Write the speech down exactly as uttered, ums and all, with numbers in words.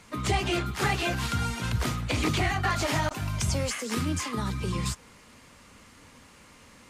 Take it, break it, if you care about your health. Seriously, you need to not be yourself.